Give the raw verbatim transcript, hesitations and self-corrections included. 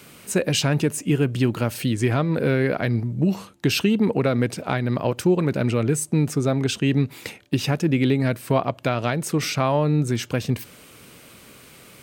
erscheint jetzt Ihre Biografie. Sie haben äh, ein Buch geschrieben oder mit einem Autoren, mit einem Journalisten zusammengeschrieben. Ich hatte die Gelegenheit, vorab da reinzuschauen. Sie sprechen